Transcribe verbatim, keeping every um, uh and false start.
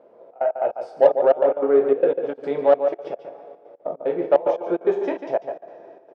That's what Brother really did. It just seemed like chit-chat. Uh, maybe fellowship is just chit-chat.